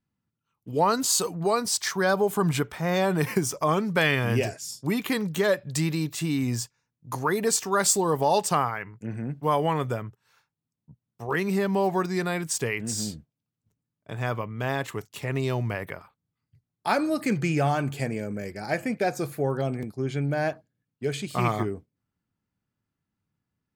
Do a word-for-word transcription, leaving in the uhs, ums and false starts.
Once once travel from Japan is unbanned, yes, we can get D D T's greatest wrestler of all time. Mm-hmm. Well, one of them. Bring him over to the United States mm-hmm. and have a match with Kenny Omega. I'm looking beyond Kenny Omega. I think that's a foregone conclusion, Matt. Yoshihiko. Uh-huh.